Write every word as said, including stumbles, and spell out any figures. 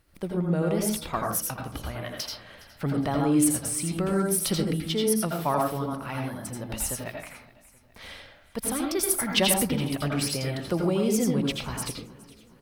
The remotest parts of the planet, from the bellies of seabirds to the beaches of far-flung islands in the Pacific. But scientists are just beginning to understand the ways in which plastic